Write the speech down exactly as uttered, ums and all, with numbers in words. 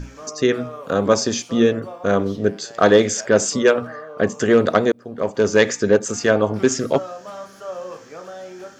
System, äh, was sie spielen, ähm, mit Alex Garcia als Dreh- und Angelpunkt auf der sechs, der letztes Jahr noch ein bisschen off